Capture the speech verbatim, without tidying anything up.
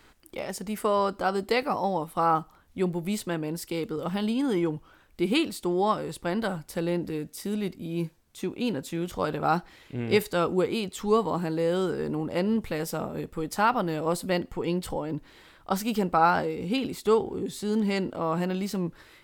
Ja, altså de får David Dekker over fra Jumbo-Visma-mandskabet, og han lignede jo det helt store sprintertalent tidligt i tyve enogtyve, tror jeg det var, mm. efter U A E Tour, hvor han lavede nogle anden pladser på etaperne og også vandt pointtrøjen. Og så gik han bare helt i stå sidenhen, og han er ligesom